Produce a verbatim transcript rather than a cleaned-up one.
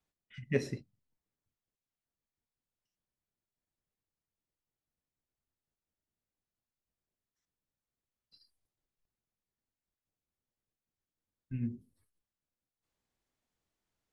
Sí. Mm.